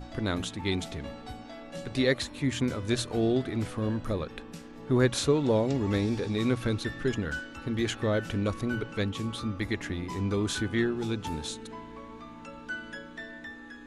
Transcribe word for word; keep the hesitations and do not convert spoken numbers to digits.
pronounced against him, but the execution of this old infirm prelate, who had so long remained an inoffensive prisoner, can be ascribed to nothing but vengeance and bigotry in those severe religionists